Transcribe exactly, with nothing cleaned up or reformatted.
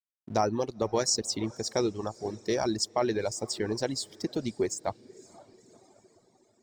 Dalmor, dopo essersi rinfrescato ad una fonte alle spalle della stazione, salì sul tetto di questa.